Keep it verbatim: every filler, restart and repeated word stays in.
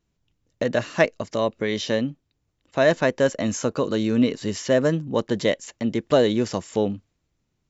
At the height of the operation firefighters encircled the units with seven water jets and deployed the use of foam